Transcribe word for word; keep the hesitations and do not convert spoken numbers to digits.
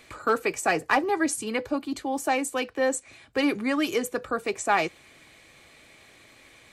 perfect size. I've never seen a pokey tool size like this, but it really is the perfect size.